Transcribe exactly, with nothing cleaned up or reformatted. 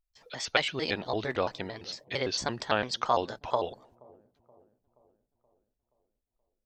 Especially in older documents, it is sometimes called a poll.